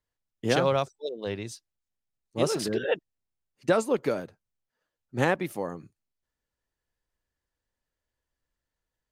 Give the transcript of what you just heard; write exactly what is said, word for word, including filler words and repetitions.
Yeah. Show it off for the ladies. He Listen, looks dude. good. He does look good. I'm happy for him.